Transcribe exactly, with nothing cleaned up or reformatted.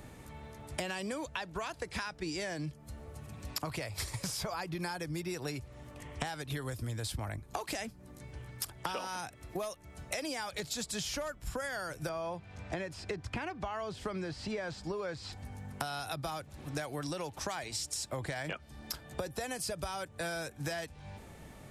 And I knew I brought the copy in. Okay, so I do not immediately have it here with me this morning. Okay. Uh, well, anyhow, it's just a short prayer, though, and it's it kind of borrows from the C S Lewis uh, about that we're little Christs, okay? Yep. But then it's about uh, that